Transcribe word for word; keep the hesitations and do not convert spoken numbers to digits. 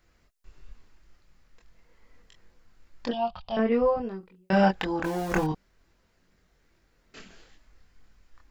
Тракторенок я туруру.